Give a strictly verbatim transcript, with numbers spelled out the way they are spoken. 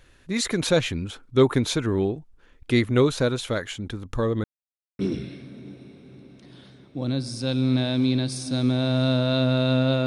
These concessions, though considerable, gave no satisfaction to the Parliament.